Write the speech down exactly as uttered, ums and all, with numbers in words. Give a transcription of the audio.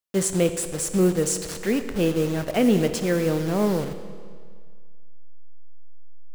This makes the smoothest street paving of any material known.